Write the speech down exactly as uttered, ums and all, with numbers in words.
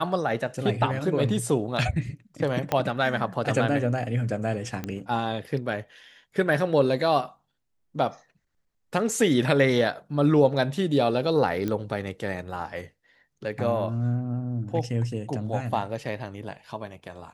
น้ำมันไหลจากที่ต่ำขึ้นไปที่สูงอ่ะใช่ไหมพอจำได้ไหมครับพอจำได้ไหมจำได้อันนี้ผมจำได้เลยฉากนี้อ่าขึ้นไปขึ้นไปข้างบนแล้วก็แบบทั้งสี่ทะเลอ่ะมารวมกันที่เดียวแล้วก็ไหลลงไปในแกรนด์ไลน์แล้วก็พวกกลุ่มหมวกฟางก็ใช้ทางนี้แหละเข้าไปในแกนหลัก